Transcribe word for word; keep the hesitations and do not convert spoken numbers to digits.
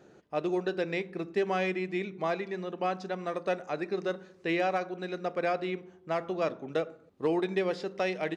അതുകൊണ്ട് തന്നെ കൃത്യമായ രീതിയിൽ മാലിന്യ നിർമ്മാർജ്ജനം നടത്താൻ അധികൃതർ തയ്യാറാകുന്നില്ലെന്ന പരാതിയും നാട്ടുകാർക്കുണ്ട്. റോഡിന്റെ വശത്തായി അടി